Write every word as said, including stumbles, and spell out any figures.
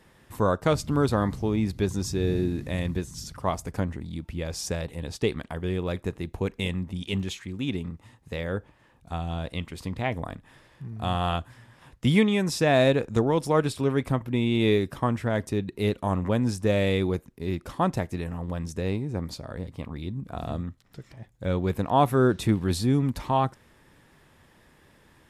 for our customers, our employees, businesses, and businesses across the country, U P S said in a statement. I really like that they put in the industry leading there. Uh, interesting tagline. Mm-hmm. Uh, the union said the world's largest delivery company contracted it on Wednesday with it contacted it on Wednesdays. I'm sorry, I can't read. Um, it's okay. Uh, with an offer to resume talk.